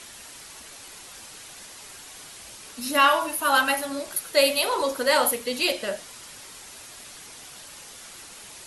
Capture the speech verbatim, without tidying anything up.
Já ouvi falar, mas eu nunca escutei nenhuma música dela, você acredita?